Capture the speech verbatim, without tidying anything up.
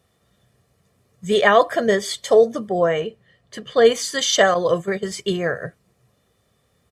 The alchemist told the boy to place the shell over his ear.